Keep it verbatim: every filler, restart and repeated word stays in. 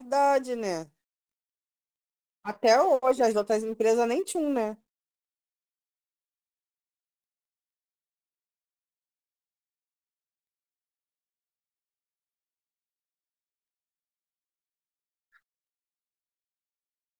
Verdade, né? Até hoje, as outras empresas nem tinham, né?